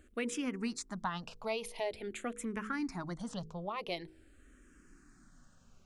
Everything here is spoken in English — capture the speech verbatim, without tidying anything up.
When she had reached the bank, Grace heard him trotting behind her with his little wagon.